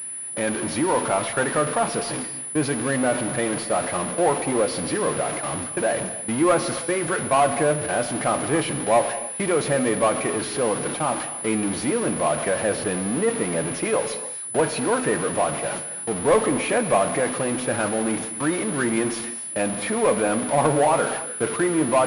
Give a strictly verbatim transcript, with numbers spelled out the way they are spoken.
and zero-cost credit card processing. Visit green mountain payments dot com or P O S zero dot com today. The U S's favorite vodka has some competition. While Tito's Handmade Vodka is still at the top, a New Zealand vodka has been nipping at its heels. What's your favorite vodka? Well, Broken Shed Vodka claims to have only three ingredients, and two of them are water. The premium vodka